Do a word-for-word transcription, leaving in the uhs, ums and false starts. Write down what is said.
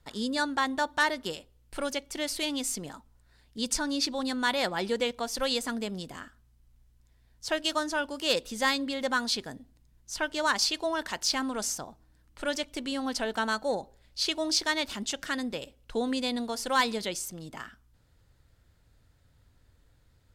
이 년 반 더 빠르게 프로젝트를 수행했으며 이천이십오 년 말에 완료될 것으로 예상됩니다. 설계건설국의 디자인 빌드 방식은 설계와 시공을 같이 함으로써 프로젝트 비용을 절감하고 시공 시간을 단축하는 데 도움이 되는 것으로 알려져 있습니다.